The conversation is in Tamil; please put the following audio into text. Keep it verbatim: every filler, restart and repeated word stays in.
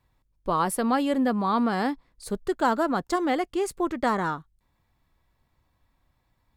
பாசமா இருந்த மாமன் சொத்துக்காக மச்சான் மேல கேஸ் போட்டுட்டாரா?